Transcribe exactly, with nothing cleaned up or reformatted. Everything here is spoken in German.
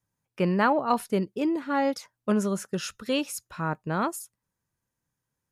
genau auf den Inhalt unseres Gesprächspartners